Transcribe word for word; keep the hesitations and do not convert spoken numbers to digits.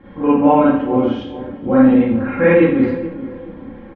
moment was when an incredibly